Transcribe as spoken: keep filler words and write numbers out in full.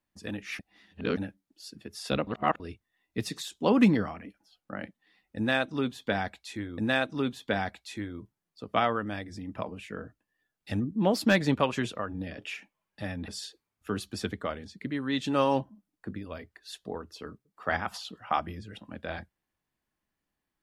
and it should, and if it's set up properly, it's exploding your audience, right? And that loops back to, and that loops back to, so if I were a magazine publisher, and most magazine publishers are niche and it's for a specific audience. It could be regional, it could be like sports or crafts or hobbies or something like that.